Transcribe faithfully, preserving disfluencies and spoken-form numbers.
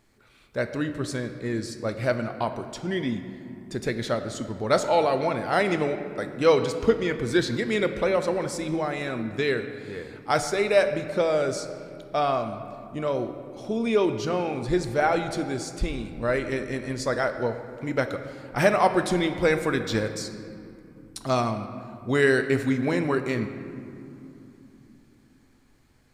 That three percent is like having an opportunity to take a shot at the Super Bowl. That's all I wanted. I ain't even like, yo, just put me in position. Get me in the playoffs. I want to see who I am there. Yeah. I say that because, um, you know, Julio Jones, his value to this team, right? And, and, and it's like, I, well, let me back up. I had an opportunity playing for the Jets um, where if we win, we're in.